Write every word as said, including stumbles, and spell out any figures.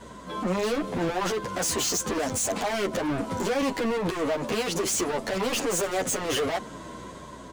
не может осуществляться. Поэтому я рекомендую вам прежде всего, конечно, заняться межевательным.